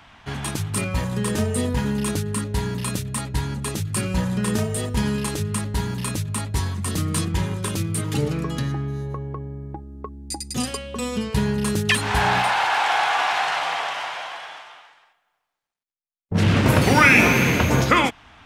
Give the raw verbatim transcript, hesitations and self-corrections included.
Three, two,